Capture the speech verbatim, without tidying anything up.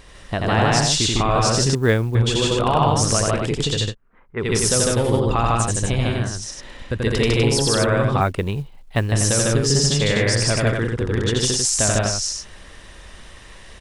At last she paused in the room, which looked almost like a kitchen. It was so full of pots and pans, but the tables were of mahogany, and the sofas and chairs covered with the richest stuffs.